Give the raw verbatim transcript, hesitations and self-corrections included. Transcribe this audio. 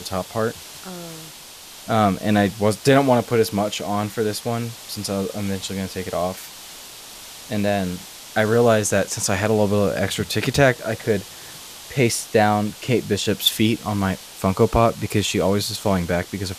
the top part. Oh. Um, and I was didn't want to put as much on for this one since I was eventually going to take it off. And then I realized that since I had a little bit of extra ticky tack, I could paste down Kate Bishop's feet on my Funko Pop because she always is falling back because of